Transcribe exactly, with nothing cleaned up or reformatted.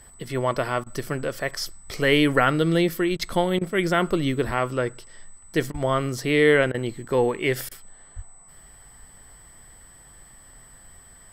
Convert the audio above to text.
if you want to have different effects play randomly for each coin, for example, you could have like different ones here, and then you could go if